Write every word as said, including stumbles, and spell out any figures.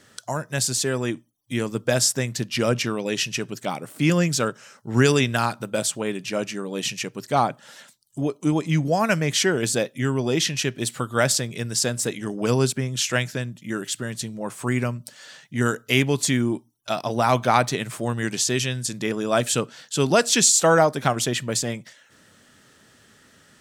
aren't necessarily, you know, the best thing to judge your relationship with God, or feelings are really not the best way to judge your relationship with God. What, what you want to make sure is that your relationship is progressing in the sense that your will is being strengthened, you're experiencing more freedom, you're able to uh, allow God to inform your decisions in daily life. So, so let's just start out the conversation by saying,